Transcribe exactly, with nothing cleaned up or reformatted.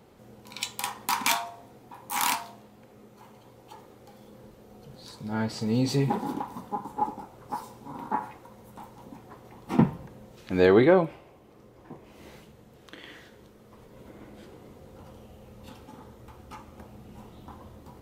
It's nice and easy. And there we go.